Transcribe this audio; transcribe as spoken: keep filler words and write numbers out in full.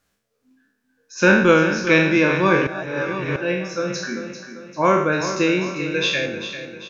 Sunburns can be avoided by applying sunscreen or by staying in the shadow.